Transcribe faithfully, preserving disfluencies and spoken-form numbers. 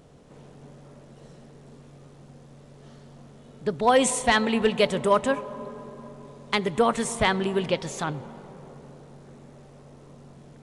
The boy's family will get a daughter, and the daughter's family will get a son.